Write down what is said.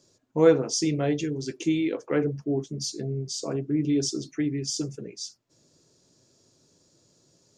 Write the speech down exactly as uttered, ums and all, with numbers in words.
However, C major was a key of great importance in Sibelius's previous symphonies.